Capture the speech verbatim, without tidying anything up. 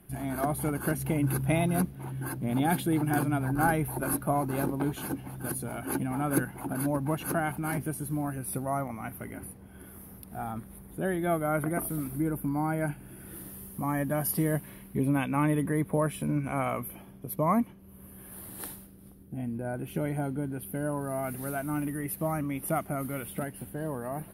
and also the Chris Kane Companion, and he actually even has another knife that's called the Evolution. That's a, you know, another like more bushcraft knife. This is more his survival knife, I guess. Um, so there you go, guys. We got some beautiful Maya Maya dust here, using that ninety degree portion of the spine. And uh, to show you how good this ferro rod, where that ninety degree spine meets up, how good it strikes the ferro rod.